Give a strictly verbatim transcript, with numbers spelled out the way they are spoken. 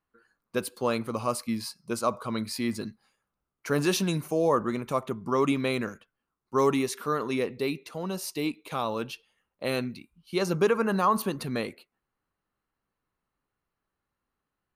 that's playing for the Huskies this upcoming season. Transitioning forward, we're going to talk to Brody Maynard. Brody is currently at Daytona State College, and he has a bit of an announcement to make.